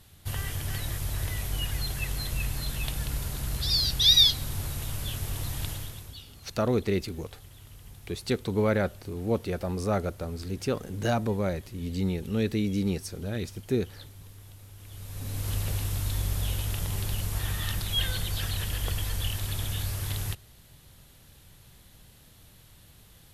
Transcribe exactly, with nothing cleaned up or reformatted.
Второй, третий год. То есть те, кто говорят, вот я там за год там взлетел, да, бывает единица, но это единица, да, если ты